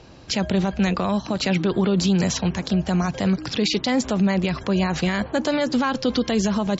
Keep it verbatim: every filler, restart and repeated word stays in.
prywatnego, chociażby urodziny są takim tematem, który się często w mediach pojawia. Natomiast warto tutaj zachować